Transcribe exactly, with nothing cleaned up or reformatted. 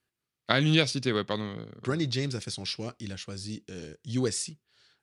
À l'université, ouais, pardon. Bronny James a fait son choix. Il a choisi euh, U S C.